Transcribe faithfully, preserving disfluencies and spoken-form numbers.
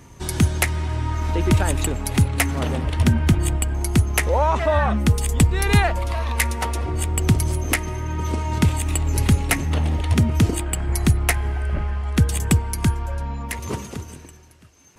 Take your time too. Come on, Ben. Oh, you did it!